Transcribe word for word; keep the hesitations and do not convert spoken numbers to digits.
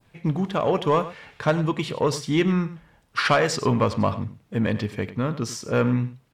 Ein guter Autor kann wirklich aus jedem Scheiß irgendwas machen, im Endeffekt. Ne? Das, ähm,